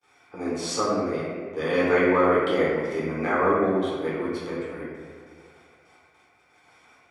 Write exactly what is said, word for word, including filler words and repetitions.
And then suddenly, there they were again within the narrow walls of Edward's bedroom.